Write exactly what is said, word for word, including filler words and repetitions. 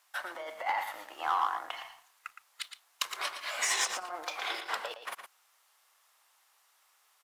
from Bed Bath and Beyond. This is going to be